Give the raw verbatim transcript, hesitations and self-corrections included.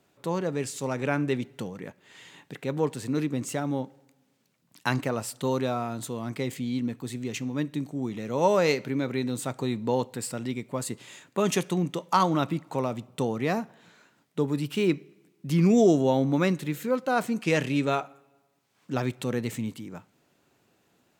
verso la grande vittoria, perché a volte se noi ripensiamo anche alla storia, insomma, anche ai film e così via, c'è un momento in cui l'eroe prima prende un sacco di botte, sta lì che quasi, poi a un certo punto ha una piccola vittoria, dopodiché di nuovo ha un momento di difficoltà finché arriva la vittoria definitiva.